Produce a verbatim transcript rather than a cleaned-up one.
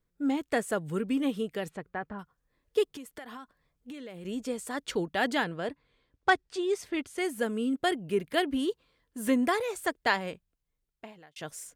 मैं तसव्वुर भी नहीं कर सकता था कि किस तरह गिलहरी जैसा छोटा जानवर पच्चीस फीट से ज़मीन पर गिर कर भी जिंदा रह सकता है। पहला शख्स